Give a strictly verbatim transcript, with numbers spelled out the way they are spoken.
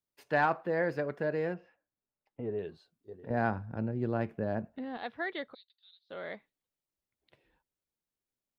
stout there. Is that what that is? It is. It is. Yeah, I know you like that. Yeah, I've heard you're quite a connoisseur.